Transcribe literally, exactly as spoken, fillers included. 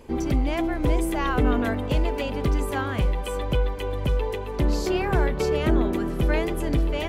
To never miss out on our innovative designs, share our channel with friends and family.